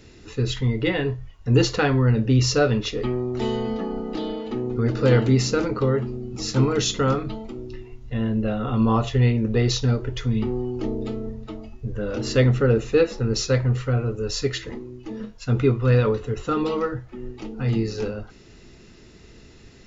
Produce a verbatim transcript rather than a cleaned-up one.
fifth string again, and this time we're in a B seven shape. And we play our B seven chord, similar strum, and uh, I'm alternating the bass note between the second fret of the fifth and the second fret of the sixth string. Some people play that with their thumb over. I use a